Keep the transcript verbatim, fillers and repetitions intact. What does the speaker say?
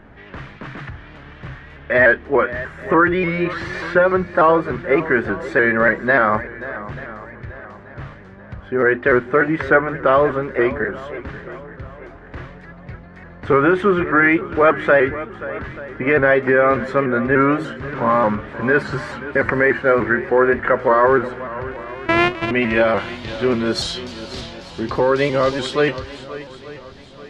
At what, thirty-seven thousand acres it's sitting right now. See right there, thirty-seven thousand acres. So this is a great website to get an idea on some of the news. Um, and this is information that was reported a couple hours. Me uh, doing this recording, obviously.